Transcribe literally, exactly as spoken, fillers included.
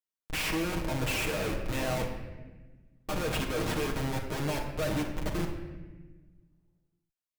Sean on the show. Now, I don't know if you both heard him or not, but you